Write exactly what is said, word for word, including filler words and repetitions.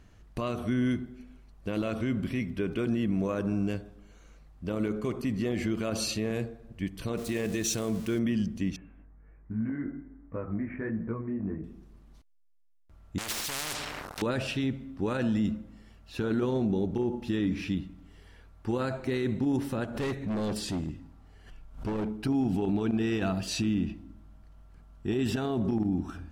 paru dans la rubrique de Denis Moine dans le quotidien jurassien du trente et un décembre deux mille dix, lu par Michel Dominé. Poachi poili, selon mon beau piégi, poaké bouffatek mansi, pour tous vos monnaies assis, et Zambour,